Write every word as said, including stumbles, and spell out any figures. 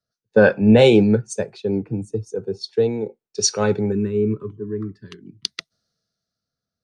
The name section consists of a string describing the name of the ringtone.